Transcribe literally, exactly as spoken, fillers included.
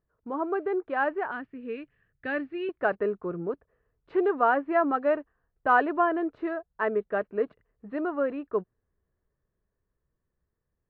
محمدن کیٛازِ آسہِ ہے کرزی قتل کوٚرمُت چھنہٕ واضح مگر طالبانن چھِ امہِ قتلٕچ ذمہٕ وٲری قبول۔